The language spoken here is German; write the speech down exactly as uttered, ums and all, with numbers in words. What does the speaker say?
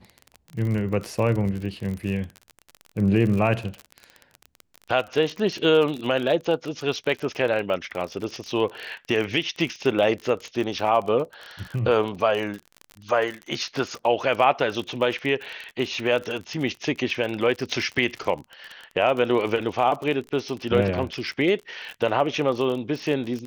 Irgendeine Überzeugung, die dich irgendwie im Leben leitet. Tatsächlich, ähm, mein Leitsatz ist, Respekt ist keine Einbahnstraße. Das ist so der wichtigste Leitsatz, den ich habe, ähm, weil, weil ich das auch erwarte. Also zum Beispiel, ich werde äh, ziemlich zickig, wenn Leute zu spät kommen. Ja, wenn du, wenn du verabredet bist und die Ja, Leute kommen ja. zu spät, dann habe ich immer so ein bisschen diesen,